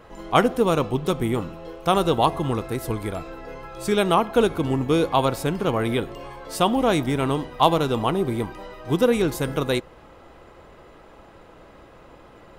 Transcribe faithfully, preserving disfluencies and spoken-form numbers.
அடுத்து வர புத்தபியும் தனது வாக்குமூலத்தை சொல்கிறார். சில நாட்களுக்கு முன்பு அவர் சென்ற வழியில் சமுராய் வீரனும் அவரது மனைவியும் குதிரையில் சென்றதை